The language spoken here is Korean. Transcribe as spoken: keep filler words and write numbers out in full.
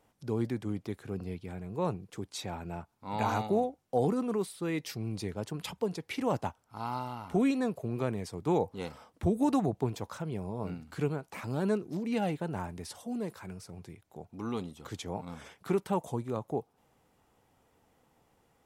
너희들 놀 때 그런 얘기하는 건 좋지 않아. 어. 라고 어른으로서의 중재가 좀 첫 번째 필요하다. 아. 보이는 공간에서도 예. 보고도 못 본 척하면 음. 그러면 당하는 우리 아이가 나한테 서운할 가능성도 있고. 물론이죠. 그죠. 음. 그렇다고 거기 갖고